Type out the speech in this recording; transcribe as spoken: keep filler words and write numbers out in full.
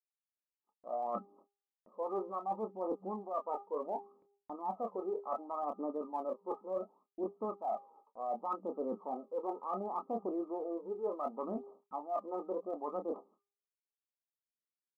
ফরজ নামাজের পরে কোন দোয়া পাঠ করব? আমি আশা করি আপনারা আপনাদের মনের প্রশ্নের উত্তরটা জানতে পেরেছেন এবং আমি আশা করি যে এই ভিডিওর মাধ্যমে আমি আপনাদেরকে বোঝাতে